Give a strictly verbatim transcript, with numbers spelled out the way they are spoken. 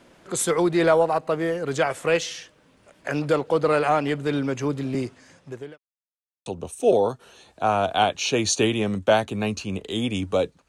السعودي الى وضعه الطبيعي، رجع فريش، عنده القدره الان يبذل المجهود اللي بذله. Before uh, at Shea Stadium back in nineteen eighty, but